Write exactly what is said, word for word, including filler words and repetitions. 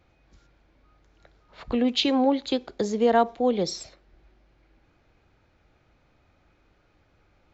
включи мультик зверополис